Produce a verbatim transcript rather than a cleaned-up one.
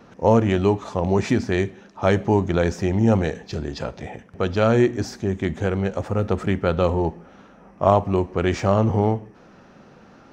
और ये लोग खामोशी से हाइपोग्लाइसीमिया में चले जाते हैं। बजाय इसके कि घर में अफरा तफरी पैदा हो, आप लोग परेशान हों